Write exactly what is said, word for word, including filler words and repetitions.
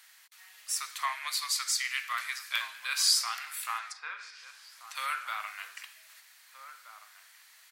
Sir Thomas was succeeded by his eldest son Francis, third Baronet.